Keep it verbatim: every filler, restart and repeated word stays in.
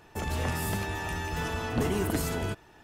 Many of the stories